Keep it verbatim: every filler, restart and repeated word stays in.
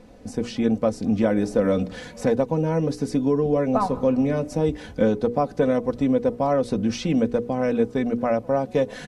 se fshien pas ngjarjes së rënd. Sa i takon armës të siguruar nga Sokol Mjacaj, të paktën raportimet e para ose dyshimet e para, le të themi paraprake,